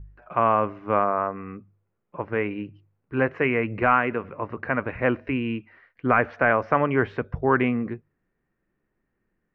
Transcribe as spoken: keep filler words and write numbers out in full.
of um, of a, let's say, a guide of, of a kind of a healthy lifestyle, someone you're supporting